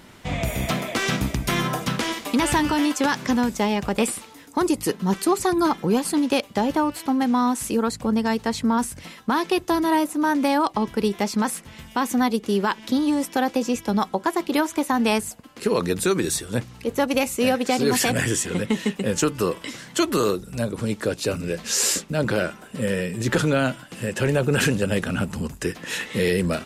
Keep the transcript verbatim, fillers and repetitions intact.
皆さんこんにちは、門内彩子です。本日松尾さんがお休みで代打を務めます。よろしくお願いいたします。マーケットアナライズマンデーをお送りいたします。パーソナリティは金融ストラテジストの岡崎亮介さんです。今日は月曜日ですよね。月曜日です。水曜日じゃありません。水曜日じゃないですよねえちょっとちょっとなんか雰囲気変わっちゃうのでなんか、えー、時間が、えー、足りなくなるんじゃないかなと思って、えー、今